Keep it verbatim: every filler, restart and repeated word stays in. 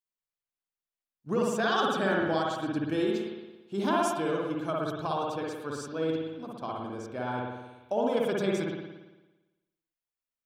Will Salatin watch the debate? He has to. He covers politics for Slate. I love talking to this guy. Only if it takes a...